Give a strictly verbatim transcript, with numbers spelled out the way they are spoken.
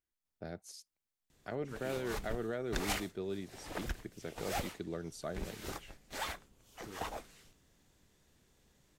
That's. I would rather. I would rather lose the ability to speak because I feel like you could learn sign language. True.